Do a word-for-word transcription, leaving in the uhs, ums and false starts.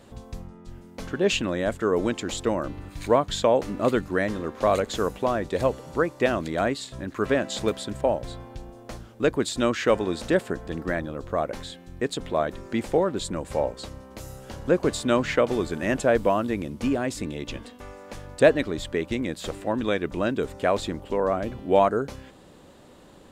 Traditionally, after a winter storm, rock salt and other granular products are applied to help break down the ice and prevent slips and falls. Liquid snow shovel is different than granular products. It's applied before the snow falls. Liquid snow shovel is an anti-bonding and de-icing agent. Technically speaking, it's a formulated blend of calcium chloride, water,